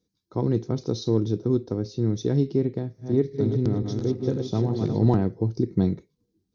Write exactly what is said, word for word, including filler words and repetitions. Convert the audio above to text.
Kaunid vastassoolised õhutavad sinus jahikirge, flirt on sinu jaoks võitjal samas omajagu ohtlik mäng.